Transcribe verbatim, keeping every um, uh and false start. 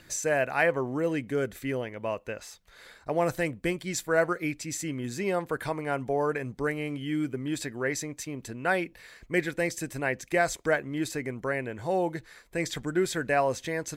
said, I have a really good feeling about this. I want to thank Binky's Forever A T C Museum for coming on board and bringing you the Music Racing team tonight. Major thanks to tonight's guests, Brett Music and Brandon Hogue. Thanks to producer Dallas Jansen